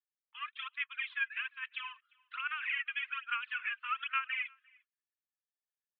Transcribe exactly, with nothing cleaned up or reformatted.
और चौथी position SHO थाना ए डिवीजन राजा एहसानुल्लाह ने।